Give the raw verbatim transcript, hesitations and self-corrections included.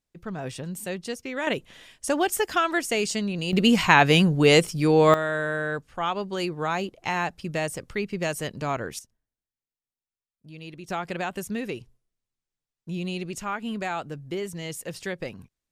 promotion. So just be ready. So what's the conversation you need to be having with your probably right at pubescent, prepubescent daughters? You need to be talking about this movie. You need to be talking about the business of stripping.